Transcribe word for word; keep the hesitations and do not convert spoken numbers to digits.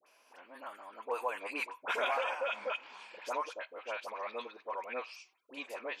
No, no, no puedo jugar en mi equipo. Estamos, o sea, estamos hablando de por lo menos quince meses.